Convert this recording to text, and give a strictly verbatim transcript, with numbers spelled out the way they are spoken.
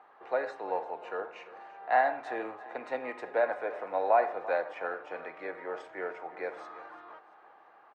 Place the local church, and to continue to benefit from the life of that church and to give your spiritual gifts